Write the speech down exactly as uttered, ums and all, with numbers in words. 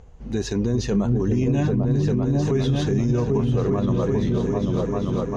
descendencia masculina, fue sucedido por su hermano Martín.